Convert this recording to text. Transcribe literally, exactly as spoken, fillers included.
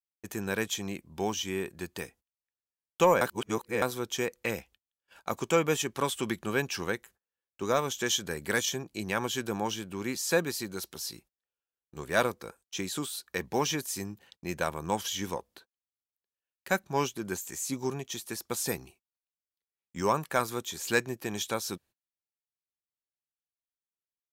наречени Божие дете. Той казва, че е. Ако той беше просто обикновен човек, тогава щеше да е грешен и нямаше да може дори себе си да спаси. Но вярата, че Исус е Божият син, ни дава нов живот. Как можете да сте сигурни, че сте спасени? Йоан казва, че следните неща са